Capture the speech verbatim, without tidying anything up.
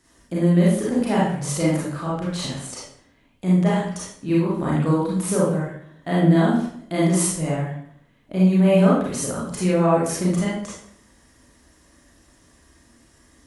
In the midst of the cavern stands a copper chest. In that you will find gold and silver, enough and to spare, and you may help yourself to your heart's content.